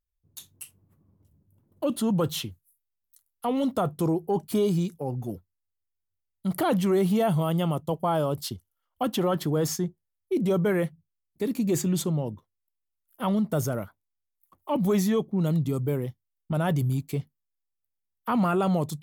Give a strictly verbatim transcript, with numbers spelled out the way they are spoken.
Otu ụbọchị, anwụnta tụrụ oke ehi ọgụ. Nke a juru ehi ahụ anya ma tọkwa ya ọchị. Ọ chịrị ọchị wee sị, "Ị dị obere, kedu ka ị ga-esi lụso m ọgụ?" Anwụnta zara, "Ọ bụ eziokwu na m dị obere, mana adị m ike. Amaala m ọtụtụ